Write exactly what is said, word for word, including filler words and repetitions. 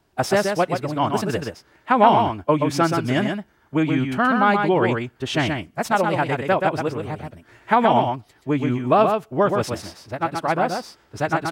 Assess, Assess what is going on. Listen to this. How long, O you sons of men, will you turn my glory to shame? That's not only how David felt, that was literally happening. How long will you love worthlessness? Does that not describe us? Does that not